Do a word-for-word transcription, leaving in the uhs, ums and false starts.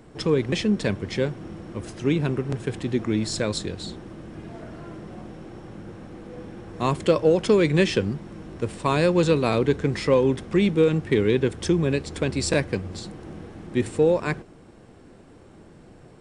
to ignition temperature of three hundred fifty degrees Celsius. After auto-ignition, the fire was allowed a controlled pre-burn period of two minutes twenty seconds before act